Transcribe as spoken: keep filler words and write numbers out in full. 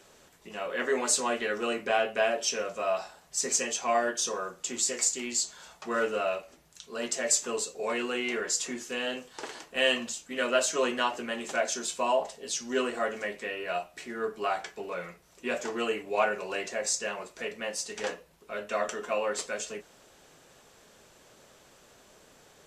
you know, every once in a while you get a really bad batch of uh, six inch hearts or two sixties where the latex feels oily or it's too thin, and you know, that's really not the manufacturer's fault. It's really hard to make a uh, pure black balloon. You have to really water the latex down with pigments to get a darker color, especially.